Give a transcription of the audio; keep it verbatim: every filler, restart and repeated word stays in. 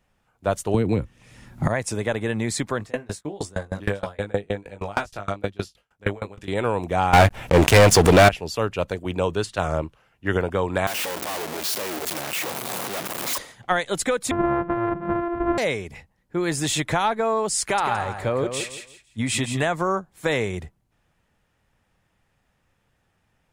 That's the way it went. All right, so they got to get a new superintendent of schools then. Yeah, like. and, they, and and last time they just they went with the interim guy and canceled the national search. I think we know this time you're going to go national and probably stay with national. Yeah. All right, let's go to Fade, who is the Chicago Sky, Sky coach. coach. You should you should never fade.